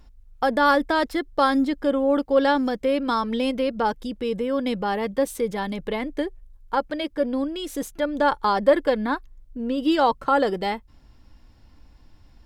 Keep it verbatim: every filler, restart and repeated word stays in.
अदालता च पंज करोड़ कोला मते मामलें दे बाकी पेदे होने बारै दस्से जाने परैंत्त अपने कनूनी सिस्टम दा आदर करना मिगी औखा लगदा ऐ।